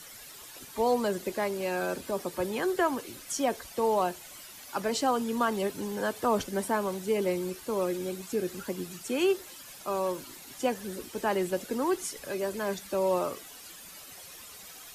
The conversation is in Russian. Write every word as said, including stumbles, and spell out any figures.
полное затыкание ртов оппонентам. Те, кто обращал внимание на то, что на самом деле никто не агитирует выходить детей, тех пытались заткнуть. Я знаю, что